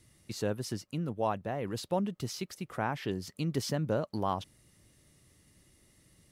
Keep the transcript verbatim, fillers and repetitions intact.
Services in the Wide Bay responded to sixty crashes in December last year.